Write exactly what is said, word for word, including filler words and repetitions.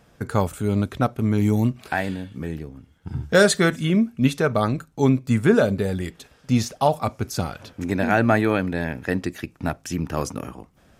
gekauft für eine knappe Million. Eine Million. Ja, es gehört ihm, nicht der Bank. Und die Villa, in der er lebt, die ist auch abbezahlt. Ein Generalmajor in der Rente kriegt knapp siebentausend Euro.